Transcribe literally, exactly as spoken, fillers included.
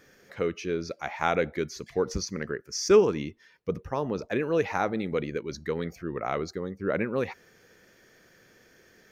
coaches. I had a good support system and a great facility. But the problem was I didn't really have anybody that was going through what I was going through. I didn't really have